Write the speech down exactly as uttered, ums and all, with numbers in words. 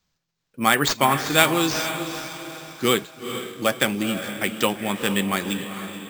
My response to that was, good, let them leave. I don't want them in my league.